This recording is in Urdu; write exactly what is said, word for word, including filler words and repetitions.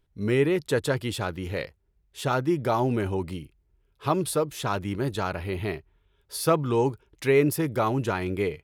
میرے چچا کی شادی ہے، شادی گاؤں میں ہوگی، ہم سب شادی میں جا رہے ہیں، سب لوگ ٹرین سے گاؤں جائیں گے۔